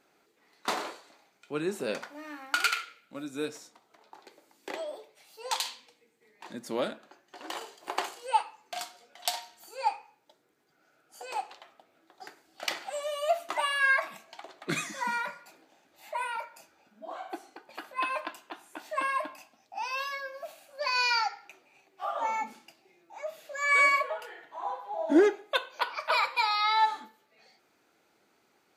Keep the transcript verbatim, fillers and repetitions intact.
What is it? Mom. What is this? It's what?